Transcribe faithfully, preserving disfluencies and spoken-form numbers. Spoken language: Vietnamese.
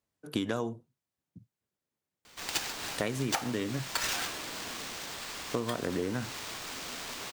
Bất kỳ đâu. Cái gì cũng đến à? Tôi gọi là đến à?